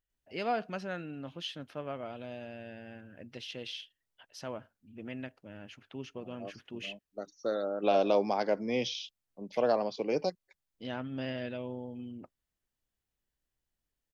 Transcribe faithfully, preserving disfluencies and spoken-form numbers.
ايه رأيك مثلا نخش نتفرج على الدشاش سوا، بما انك ما شفتوش برضه انا ما شفتوش. أصلا بس آه، لا لو ما عجبنيش نتفرج على مسؤوليتك. يا عم لو